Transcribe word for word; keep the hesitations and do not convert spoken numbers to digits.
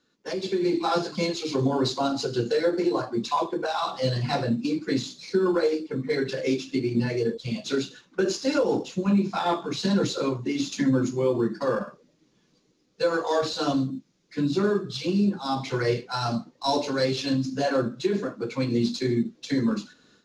H P V positive cancers are more responsive to therapy, like we talked about, and have an increased cure rate compared to H P V negative cancers. But still, twenty-five percent or so of these tumors will recur. There are some conserved gene altera um, alterations that are different between these two tumors.